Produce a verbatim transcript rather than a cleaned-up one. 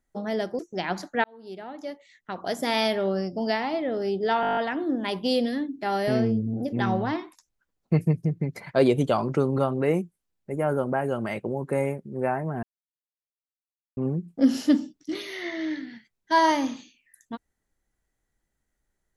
hay là cuốn gạo súp rau gì đó, chứ học ở xa rồi con gái rồi lo lắng này kia nữa, trời Ừ, ơi nhức ừ. đầu quá. Ở vậy thì chọn trường gần đi, để cho gần ba gần mẹ cũng ok, con gái mà. Ừ. Ai,